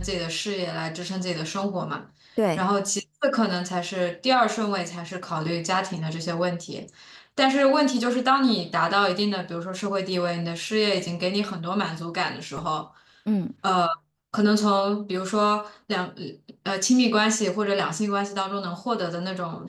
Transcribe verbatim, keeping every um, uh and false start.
自己的事业来支撑自己的生活嘛。对，然后其次可能才是第二顺位才是考虑家庭的这些问题。但是问题就是，当你达到一定的，比如说社会地位，你的事业已经给你很多满足感的时候，嗯，呃，可能从比如说两呃亲密关系或者两性关系当中能获得的那种